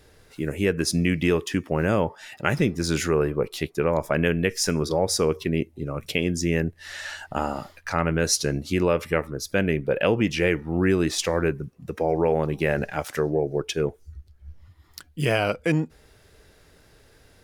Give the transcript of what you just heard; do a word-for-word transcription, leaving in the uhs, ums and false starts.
you know, he had this New Deal two point oh, and I think this is really what kicked it off. I know Nixon was also a, you know, a Keynesian uh, economist, and he loved government spending, but L B J really started the, the ball rolling again after World War Two. Yeah, and